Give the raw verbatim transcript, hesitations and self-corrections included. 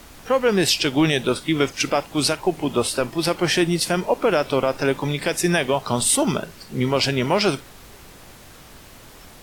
Problem jest szczególnie dotkliwy w przypadku zakupu dostępu za pośrednictwem operatora telekomunikacyjnego. Konsument, mimo że nie może